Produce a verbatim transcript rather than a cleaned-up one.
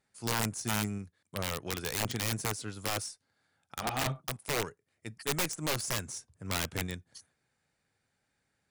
influencing, or what is it, ancient ancestors of us. I'm, uh-huh. I'm for it. it. It makes the most sense, in my opinion.